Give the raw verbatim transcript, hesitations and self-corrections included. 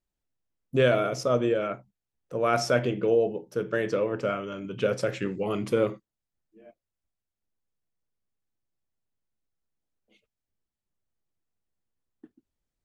Yeah, I saw the uh the last second goal to bring it to overtime, and then the Jets actually won too.